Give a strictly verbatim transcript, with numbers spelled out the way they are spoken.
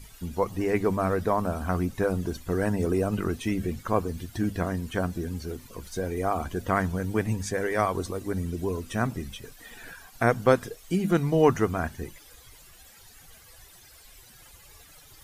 what Diego Maradona, how he turned this perennially underachieving club into two-time champions of, of Serie A at a time when winning Serie A was like winning the World Championship. Uh, but even more dramatic,